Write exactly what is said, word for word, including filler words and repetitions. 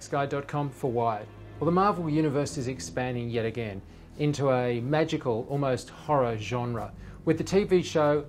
Sky dot com for Wired. Well, the Marvel Universe is expanding yet again into a magical, almost horror genre, with the T V show